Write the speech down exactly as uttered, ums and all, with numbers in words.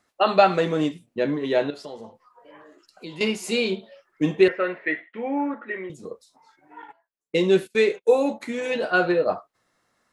Rambam Maïmonide, il y a, il y a neuf cents ans. Il dit si une personne fait toutes les mitzvot et ne fait aucune avéra,